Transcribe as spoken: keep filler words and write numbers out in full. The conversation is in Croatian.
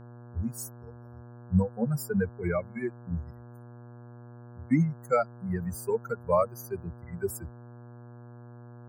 listova, no ona se ne pojavljuje uvijek. Biljka je visoka dvadeset do trideset